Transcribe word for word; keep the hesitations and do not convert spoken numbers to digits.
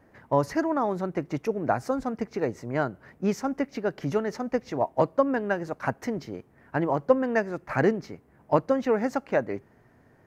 어, 새로 나온 선택지, 조금 낯선 선택지가 있으면 이 선택지가 기존의 선택지와 어떤 맥락에서 같은지 아니면 어떤 맥락에서 다른지 어떤 식으로 해석해야 될지